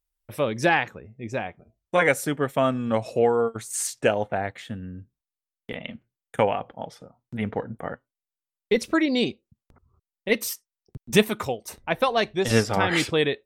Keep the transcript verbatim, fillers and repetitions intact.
Oh, exactly, exactly. Like a super fun horror stealth action game. Co-op also, the important part. It's pretty neat. It's difficult. I felt like this time we played it